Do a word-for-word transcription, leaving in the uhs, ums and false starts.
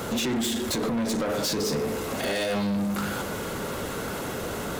choose to come into Bradford City? Um,